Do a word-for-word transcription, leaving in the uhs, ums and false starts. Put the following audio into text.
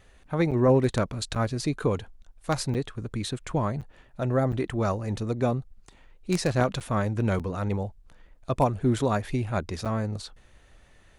Having rolled it up as tight as he could, fastened it with a piece of twine, and rammed it well into the gun, he set out to find the noble animal, upon whose life he had designs.